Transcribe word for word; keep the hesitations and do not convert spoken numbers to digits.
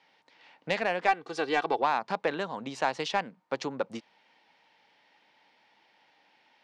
ในขณะเดียวกันคุณสัตยาก็บอกว่าถ้าเป็นเรื่องของดีไซน์เซสชั่นประชุมแบบ